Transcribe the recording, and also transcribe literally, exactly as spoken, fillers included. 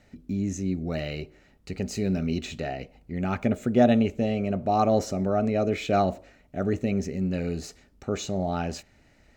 easy way to consume them each day. You're not going to forget anything in a bottle somewhere on the other shelf. Everything's in those personalized